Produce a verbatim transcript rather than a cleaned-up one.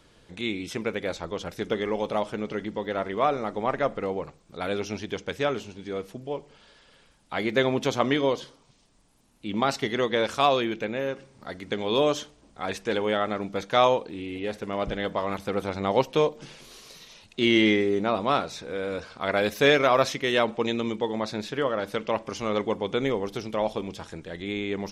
Aquí siempre te queda esa cosa. Es cierto que luego trabajé en otro equipo que era rival en la comarca, pero bueno, Laredo es un sitio especial, es un sitio de fútbol. Aquí tengo muchos amigos y más que creo que he dejado de tener. Aquí tengo dos. A este le voy a ganar un pescado y a este me va a tener que pagar unas cervezas en agosto. Y nada más. Eh, agradecer, ahora sí que ya poniéndome un poco más en serio, agradecer a todas las personas del cuerpo técnico, porque esto es un trabajo de mucha gente. Aquí hemos